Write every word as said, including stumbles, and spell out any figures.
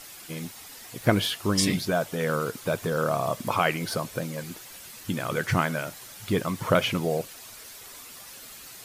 It kind of screams See. that they're that they're uh, hiding something, and you know they're trying to get impressionable